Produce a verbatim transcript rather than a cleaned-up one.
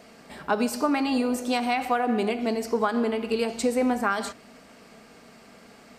अब इसको मैंने यूज़ किया है फॉर अ मिनट, मैंने इसको वन मिनट के लिए अच्छे से मसाज